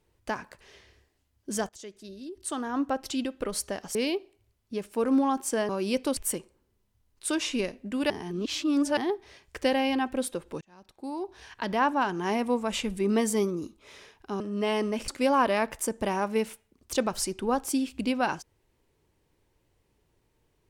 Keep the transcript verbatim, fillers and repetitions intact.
Tak, za třetí, co nám patří do prosté asy, je formulace je to chci, což je důrazné nižšince, které je naprosto v pořádku a dává najevo vaše vymezení. Ne, nech skvělá reakce právě v, třeba v situacích, kdy vás